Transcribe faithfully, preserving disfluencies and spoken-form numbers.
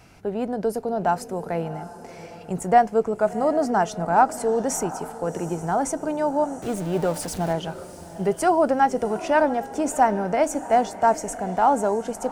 Відповідно до законодавства України. Інцидент викликав неоднозначну реакцію одеситів, котрі дізналися про нього із відео в соцмережах. До цього одинадцятого червня в тій самій Одесі теж стався скандал за участі